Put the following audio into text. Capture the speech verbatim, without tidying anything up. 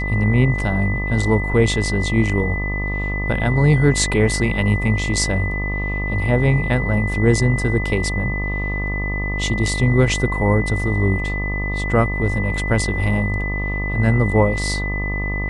in the meantime, as loquacious as usual. But Emily heard scarcely anything she said, and having at length risen to the casement, she distinguished the chords of the lute, struck with an expressive hand, and then the voice,